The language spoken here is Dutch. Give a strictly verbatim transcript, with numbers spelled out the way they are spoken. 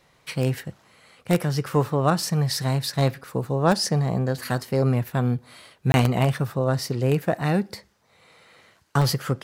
geven. Kijk, als ik voor volwassenen schrijf, schrijf ik voor volwassenen. En dat gaat veel meer van mijn eigen volwassen leven uit. Als ik voor